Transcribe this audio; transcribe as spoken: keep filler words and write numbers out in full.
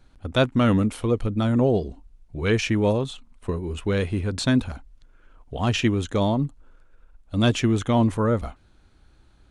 At that moment Philip had known all, where she was, for it was where he had sent her, why she was gone, and that she was gone forever.